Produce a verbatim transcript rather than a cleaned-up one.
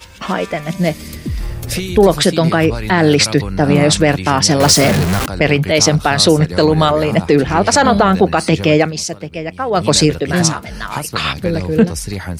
haiten, että ne tulokset on kai ällistyttäviä, jos vertaa sellaiseen perinteisempään suunnittelumalliin, että ylhäältä sanotaan, kuka tekee ja missä tekee ja kauanko siirtymään saa mennä aikaa. Kyllä, kyllä.